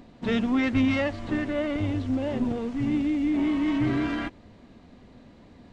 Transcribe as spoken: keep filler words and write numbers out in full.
with yesterday's memories.